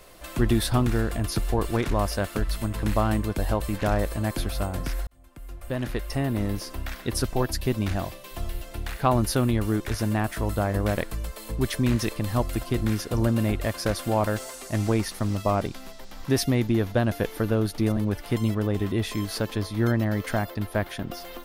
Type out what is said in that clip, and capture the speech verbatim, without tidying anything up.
reduce hunger, and support weight loss efforts when combined with a healthy diet and exercise. Benefit ten is, it supports kidney health. Collinsonia root is a natural diuretic, which means it can help the kidneys eliminate excess water and waste from the body. This may be of benefit for those dealing with kidney-related issues such as urinary tract infections.